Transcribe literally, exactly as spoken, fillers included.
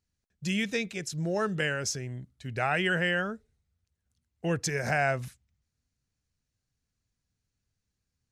Do you think it's more embarrassing to dye your hair or to have